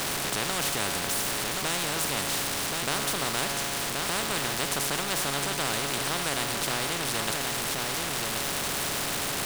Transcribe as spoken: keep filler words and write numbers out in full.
Hoş geldiniz. Ben Yağız Genç. Ben Tuna Mert. Her bölümde tasarım ve sanata dair ilham veren hikayelerin üzerine